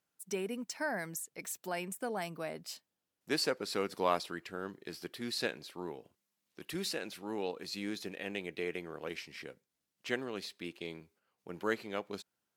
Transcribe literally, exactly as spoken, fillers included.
Dating Terms explains the language. This episode's glossary term is the two-sentence rule. The two-sentence rule is used in ending a dating relationship. Generally speaking, when breaking up with